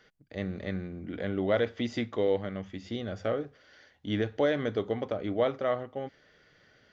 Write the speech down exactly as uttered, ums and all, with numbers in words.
en, en, en lugares físicos, en oficinas, ¿sabes? Y después me tocó ta- igual trabajar como